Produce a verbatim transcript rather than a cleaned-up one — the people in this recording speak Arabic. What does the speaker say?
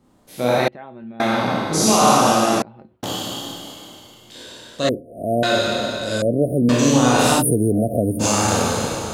فيتعامل معها بس ما أهل. طيب نروح المجموعة الخامسة اللي نقلت معها